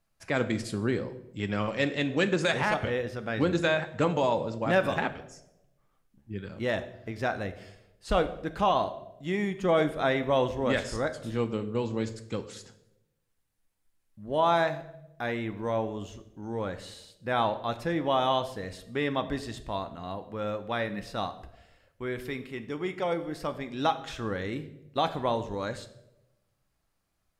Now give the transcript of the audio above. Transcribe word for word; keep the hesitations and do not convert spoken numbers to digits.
It's got to be surreal, you know. And and when does that it's happen? It's amazing. When does that gumball is why it happens? You know. Yeah, exactly. So the car, you drove a Rolls Royce, yes, correct? We drove the Rolls Royce Ghost. Why a Rolls Royce? Now I'll tell you why I asked this. Me and my business partner were weighing this up. We were thinking, do we go with something luxury like a Rolls Royce?